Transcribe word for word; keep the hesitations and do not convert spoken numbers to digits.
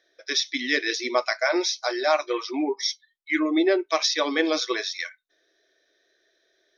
d'espitlleres i matacans al llarg dels murs il·luminen parcialment l'església.